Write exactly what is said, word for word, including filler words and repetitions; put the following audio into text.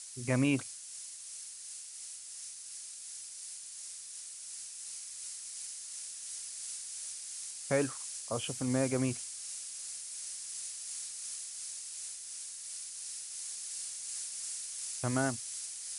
جميل. حلو. عشرة في المية جميل. تمام.